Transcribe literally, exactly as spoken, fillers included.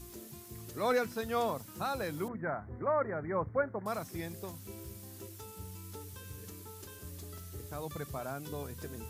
Gloria al Señor. Aleluya. Gloria a Dios. Pueden tomar asiento. He estado preparando este mensaje.